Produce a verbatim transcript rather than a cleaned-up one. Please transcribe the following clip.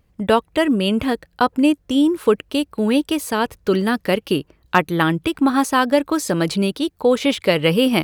Doctor मेंढक अपने तीन फुट के कुएँ के साथ तुलना करके अटलांटिक महासागर को समझने की कोशिश कर रहे हैं।